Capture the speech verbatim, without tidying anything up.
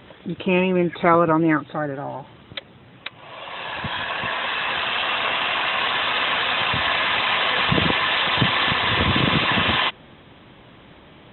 You can't even tell it on the outside at all.